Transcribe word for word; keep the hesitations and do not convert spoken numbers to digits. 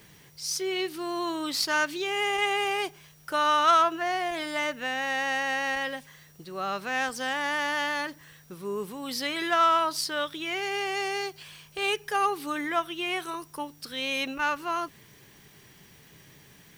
Si vous saviez comme elle est belle, doigt vers elle, vous vous élanceriez, et quand vous l'auriez rencontrée, ma ventre